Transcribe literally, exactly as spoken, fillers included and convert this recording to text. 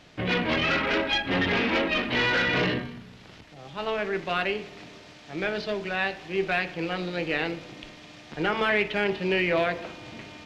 Hello, everybody. I'm ever so glad to be back in London again. And on my return to New York,